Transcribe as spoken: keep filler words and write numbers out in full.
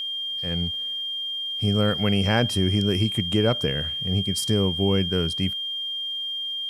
And he learned when he had to, he he could get up there and he could still avoid those defenses.